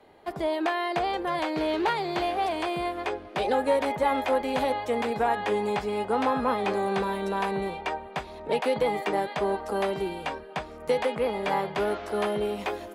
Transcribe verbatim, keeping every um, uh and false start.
Me no get the time for the head and the bad beanie J. Got my mind on my money. Make you dance like broccoli. Take the green like broccoli.